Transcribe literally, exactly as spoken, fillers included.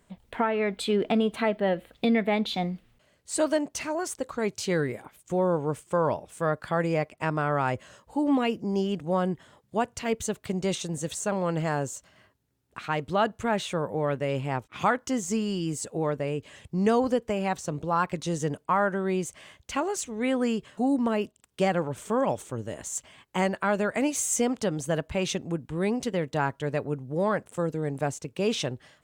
prior to any type of intervention. So then tell us the criteria for a referral for a cardiac M R I. Who might need one? What types of conditions, if someone has high blood pressure or they have heart disease or they know that they have some blockages in arteries, tell us really who might get a referral for this. And are there any symptoms that a patient would bring to their doctor that would warrant further investigation